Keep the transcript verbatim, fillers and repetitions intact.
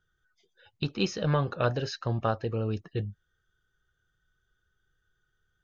It is among others compatible with ed.